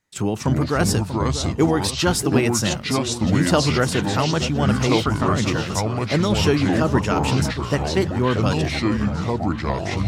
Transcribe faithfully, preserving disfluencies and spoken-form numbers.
tool from Progressive. Progressive. It works just the way it sounds. You tell Progressive how much you want to pay for car insurance, and they'll show you coverage options that fit your budget.